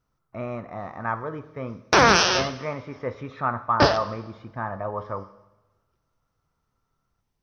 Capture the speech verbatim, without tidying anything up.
And uh, and I really think, and granted, she said she's trying to find out. Maybe she kind of that was her